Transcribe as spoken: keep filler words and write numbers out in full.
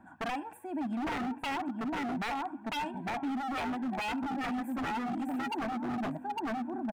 ரயில் சேவை இல்லாமல் பாதி இல்லாமல் பாதிக்கப்பட்ட அல்லது